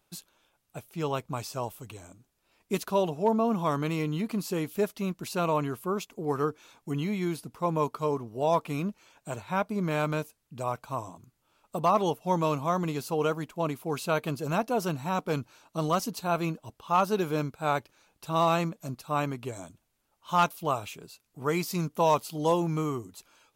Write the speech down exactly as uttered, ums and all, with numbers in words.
I feel like myself again. It's called Hormone Harmony, and you can save fifteen percent on your first order when you use the promo code WALKING at happy mammoth dot com. A bottle of Hormone Harmony is sold every twenty-four seconds, and that doesn't happen unless it's having a positive impact time and time again. Hot flashes, racing thoughts, low moods,